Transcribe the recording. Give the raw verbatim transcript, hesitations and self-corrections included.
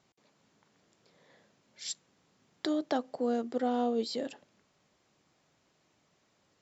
что такое браузер